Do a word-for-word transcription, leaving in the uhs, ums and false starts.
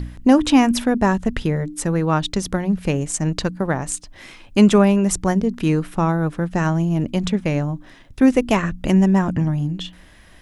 No chance for a bath appeared, so we washed his burning face and took a rest, enjoying the splendid view far over valley and intervale through the gap in the mountain range.